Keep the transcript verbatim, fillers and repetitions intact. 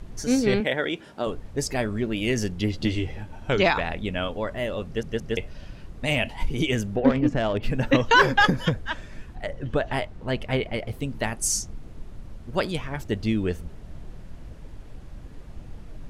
necessary. Mm-hmm. Oh, this guy really is a douchebag, yeah. you know, or hey, oh, this, this, this, man, he is boring as hell, you know. But I like I, I think that's what you have to do with